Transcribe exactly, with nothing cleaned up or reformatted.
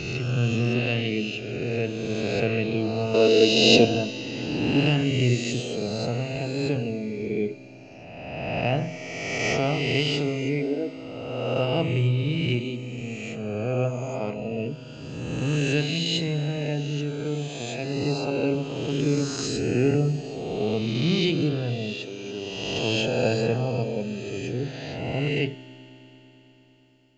Vermediği uygulamada geçirilen Gülen gereksiz sorulara kendisi dönüyor. Ben şu an beş yıl önceye göre daha beynini deliyim. Ben farkındayım. Bunu düzeltmek için elimden geldiğince yapıyorum. Sosyal medya hesaplarımı kapatıyorum, kısıyorum. Olabildiğince girmemeye çalışıyorum. Çalışan derslerime odaklanmaya çalışıyorum. Ama tek